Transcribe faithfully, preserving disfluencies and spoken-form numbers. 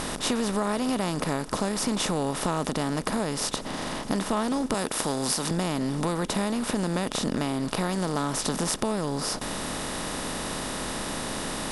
She was riding at anchor close inshore farther down the coast, and final boatfuls of men were returning from the merchantman carrying the last of the spoils.